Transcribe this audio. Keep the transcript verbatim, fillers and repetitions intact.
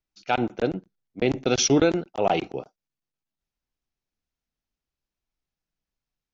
Canten mentre suren a l'aigua.